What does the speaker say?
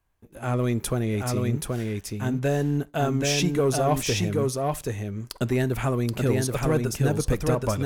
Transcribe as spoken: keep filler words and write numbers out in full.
Halloween twenty eighteen. Halloween twenty eighteen. And then, um, and then she goes um, after she him. She goes after him at the end of Halloween Kills. At the end of a Halloween thread that's Kills, never picked up by the